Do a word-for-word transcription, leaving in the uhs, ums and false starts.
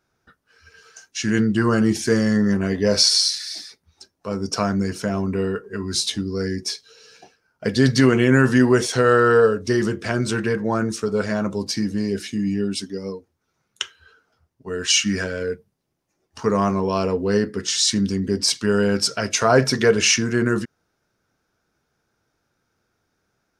she didn't do anything. And I guess by the time they found her, it was too late. I did do an interview with her. David Penzer did one for the Hannibal T V a few years ago, where she had put on a lot of weight, but she seemed in good spirits. I tried to get a shoot interview.